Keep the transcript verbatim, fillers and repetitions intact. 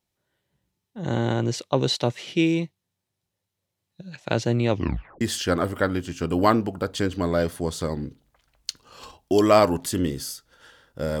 And this other stuff here, if it has any other history and African literature. The one book that changed my life was um, Ola Rotimi's uh,